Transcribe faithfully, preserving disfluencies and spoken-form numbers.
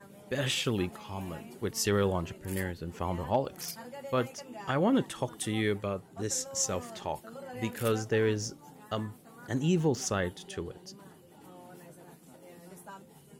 especially common with serial entrepreneurs and founderholics. But I want to talk to you about this self-talk because there is um, an evil side to it.